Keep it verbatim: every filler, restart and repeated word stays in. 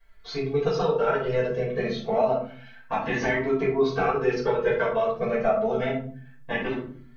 Sinto muita saudade, né, do tempo da escola. Apesar de eu ter gostado da escola ter acabado quando acabou, né? É aquele